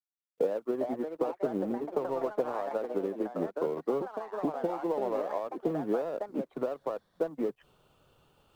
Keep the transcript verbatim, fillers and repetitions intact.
Eğer böyle bir risk varsa Milli Savunma Bakanı hala görevli diye sordu. Bu sorgulamalar artınca iktidar partisinden bir açıklama